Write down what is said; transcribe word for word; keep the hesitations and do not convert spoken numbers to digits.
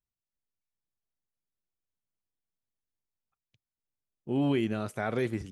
Uy, no, estaba re difícil.